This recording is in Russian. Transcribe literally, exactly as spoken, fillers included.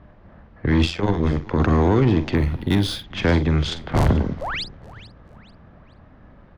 Веселые паровозики из Чаггинстона.